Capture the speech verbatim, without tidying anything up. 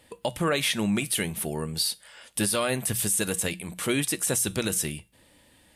operational metering forums designed to facilitate improved accessibility